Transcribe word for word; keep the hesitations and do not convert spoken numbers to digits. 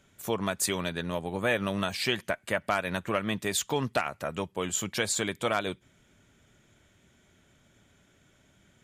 formazione del nuovo governo, una scelta che appare naturalmente scontata dopo il successo elettorale